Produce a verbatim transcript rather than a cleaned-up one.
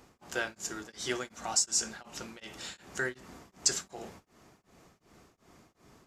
them through the healing process and help them make very difficult